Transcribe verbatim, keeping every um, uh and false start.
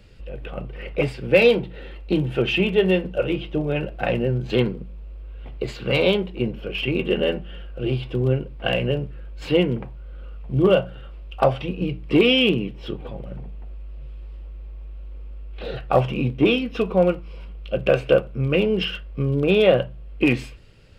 erkannt. Es wähnt in verschiedenen Richtungen einen Sinn. Es wähnt in verschiedenen Richtungen einen Sinn. Nur auf die Idee zu kommen, auf die Idee zu kommen, dass der Mensch mehr ist